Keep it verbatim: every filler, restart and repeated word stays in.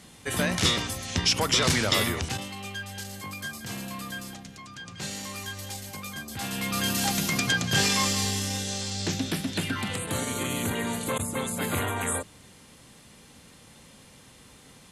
C'est fait? Je crois que j'ai remis la radio.